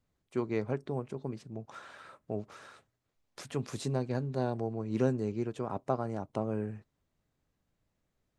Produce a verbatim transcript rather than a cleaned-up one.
쪽의 활동을 조금 이제 뭐 뭐 부 좀 부진하게 한다 뭐 뭐 이런 얘기로 좀 압박 아닌 압박을